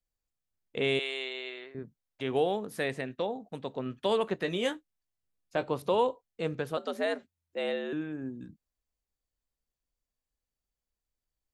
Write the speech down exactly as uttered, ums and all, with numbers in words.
Eh, llegó, se sentó junto con todo lo que tenía, se acostó, empezó a toser. Él